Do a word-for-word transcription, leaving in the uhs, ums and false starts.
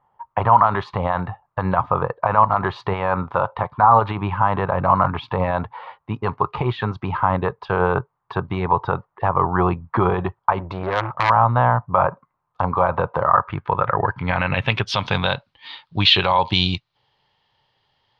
I don't understand enough of it. I don't understand the technology behind it. I don't understand the implications behind it to to be able to have a really good idea around there. But I'm glad that there are people that are working on it. And I think it's something that we should all be